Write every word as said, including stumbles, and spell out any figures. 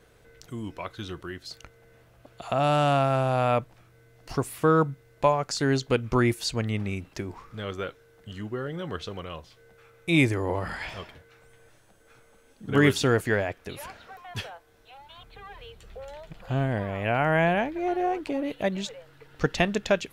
Ooh, boxers or briefs? Uh, prefer boxers, but briefs when you need to. Now, is that you wearing them or someone else? Either or. Okay. Briefs are if you're active. Alright, alright, I get it, I get it. I just pretend to touch it